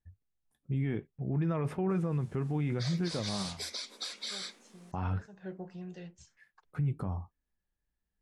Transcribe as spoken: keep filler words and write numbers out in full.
이게 우리나라 서울에서는 별 보기가 힘들잖아. 그렇지. 아, 서울에서 별 보기 힘들지. 그니까.